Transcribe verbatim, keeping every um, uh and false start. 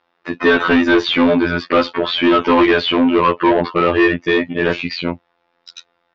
Déthéâtralisation des espaces poursuit l'interrogation du rapport entre la réalité et la fiction.